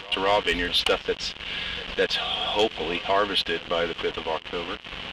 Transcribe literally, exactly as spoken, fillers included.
raw vineyard stuff that's that's hopefully harvested by the fifth of October.